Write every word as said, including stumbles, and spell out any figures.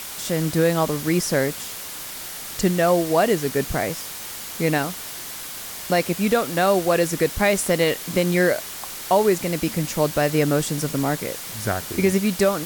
and doing all the research to know what is a good price, you know? Like, if you don't know what is a good price, then it then you're always going to be controlled by the emotions of the market. Exactly. Because if you don't